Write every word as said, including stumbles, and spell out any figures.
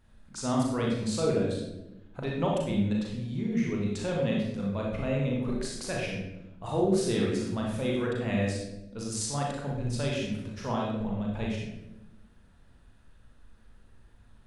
exasperating solos, had it not been that he usually terminated them by playing in quick succession a whole series of my favourite airs as a slight compensation for the trial upon my patient.